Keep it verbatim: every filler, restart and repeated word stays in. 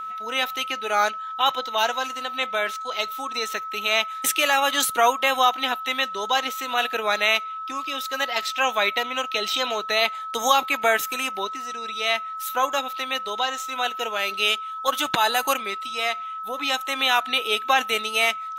पूरे हफ्ते के दौरान आप इतवार वाले दिन अपने बर्ड्स को एग फूड दे सकते हैं। इसके अलावा जो स्प्राउट है वो आपने हफ्ते में दो बार इस्तेमाल करवाना है, क्योंकि उसके अंदर एक्स्ट्रा विटामिन और कैल्शियम होता है, तो वो आपके बर्ड्स के लिए बहुत ही जरूरी है। स्प्राउट आप हफ्ते में दो बार इस्तेमाल करवाएंगे। और जो पालक और मेथी है वो भी हफ्ते में आपने एक बार देनी है।